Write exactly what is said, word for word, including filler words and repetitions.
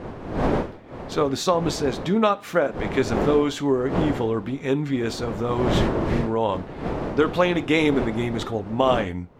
So the psalmist says, do not fret because of those who are evil, or be envious of those who are doing wrong. They're playing a game, and the game is called mine.